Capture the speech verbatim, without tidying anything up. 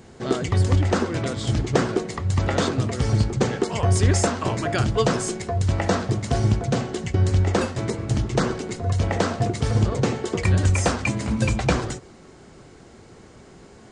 Uh, use one to put a dash to put the dash number. Okay. Oh, serious? Oh my god, love this.